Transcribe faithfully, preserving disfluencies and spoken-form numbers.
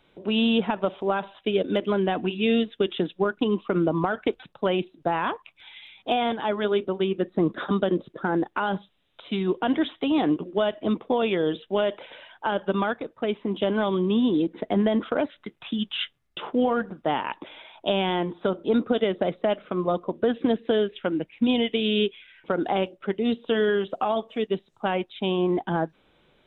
We have a philosophy at Midland that we use, which is working from the marketplace back. And I really believe it's incumbent upon us to understand what employers, what uh, the marketplace in general needs, and then for us to teach toward that. And so input, as I said, from local businesses, from the community, from ag producers, all through the supply chain, uh,